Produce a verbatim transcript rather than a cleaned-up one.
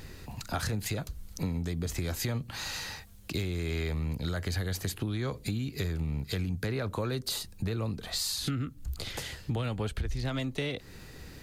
agencia de investigación eh, la que saca este estudio, y eh, el Imperial College de Londres. Uh-huh. Bueno, pues precisamente